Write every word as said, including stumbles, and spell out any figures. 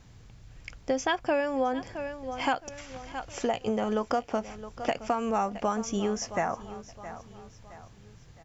the south Korean won held flat in the local platform while bond yields fell